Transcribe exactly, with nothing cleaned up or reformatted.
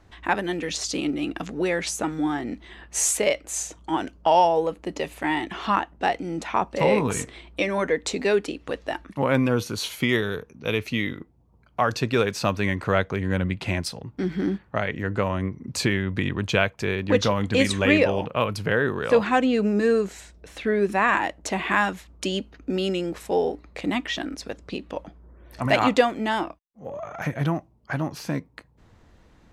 have an understanding of where someone sits on all of the different hot button topics totally. In order to go deep with them. Well, and there's this fear that if you articulate something incorrectly, you're going to be canceled, mm-hmm. right? You're going to be rejected. You're Which going to be labeled. Real. Oh, it's very real. So how do you move through that to have deep, meaningful connections with people I mean, that you I, don't know? Well, I, I don't. I don't think.